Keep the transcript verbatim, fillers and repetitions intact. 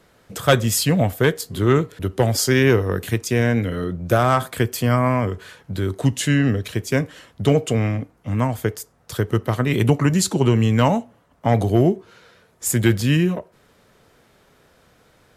tradition en fait de de pensée euh, chrétienne, euh, d'art chrétien, euh, de coutumes chrétiennes dont on on a en fait très peu parlé. Et donc le discours dominant, en gros, c'est de dire